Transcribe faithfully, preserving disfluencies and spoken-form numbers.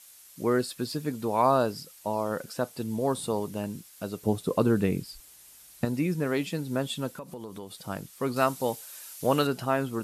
where specific du'as are accepted more so than as opposed to other days. And these narrations mention a couple of those times. For example, one of the times where